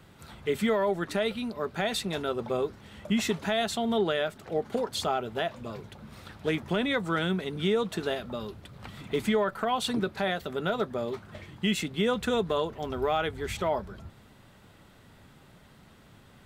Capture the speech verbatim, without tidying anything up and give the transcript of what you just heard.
If you are overtaking or passing another boat, you should pass on the left or port side of that boat. Leave plenty of room and yield to that boat. If you are crossing the path of another boat, you should yield to a boat on the right of your starboard.